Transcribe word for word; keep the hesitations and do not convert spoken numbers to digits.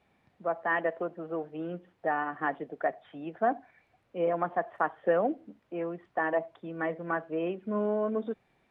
Boa tarde a todos os ouvintes da Rádio Educativa. É uma satisfação eu estar aqui mais uma vez no, no